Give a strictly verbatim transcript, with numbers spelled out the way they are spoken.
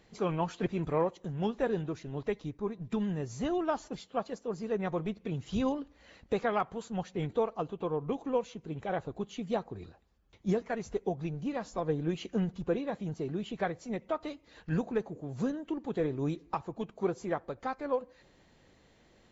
noștri prin proroci, în multe rânduri și în multe chipuri, Dumnezeu la sfârșitul acestor zile ne-a vorbit prin Fiul pe care l-a pus moștenitor al tuturor lucrurilor și prin care a făcut și veacurile. El care este oglindirea slavei Lui și întipărirea ființei Lui și care ține toate lucrurile cu cuvântul puterii Lui, a făcut curățirea păcatelor